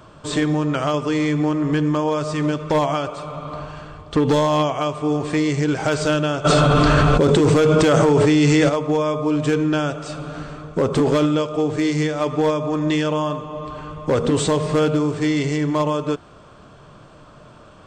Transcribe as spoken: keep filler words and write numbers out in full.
موسم عظيم من مواسم الطاعات تضاعف فيه الحسنات وتفتح فيه أبواب الجنات وتغلق فيه أبواب النيران وتصفد فيه مرد